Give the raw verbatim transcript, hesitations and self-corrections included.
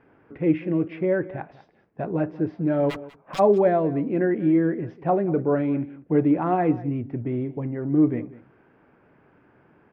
rotational chair test that lets us know how well the inner ear is telling the brain where the eyes need to be when you're moving.